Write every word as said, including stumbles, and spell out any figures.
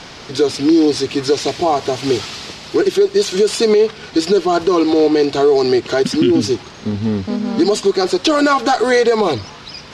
It's just music, it's just a part of me. Well, if, you, if you see me, it's never a dull moment around me, because it's music. Mm-hmm. Mm-hmm. You must look and say, turn off that radio, man.